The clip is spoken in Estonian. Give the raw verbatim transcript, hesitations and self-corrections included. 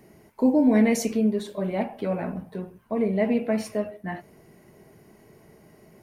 Kogu mu enesekindlus oli äkki olematu, olin läbipaistev, nähtav.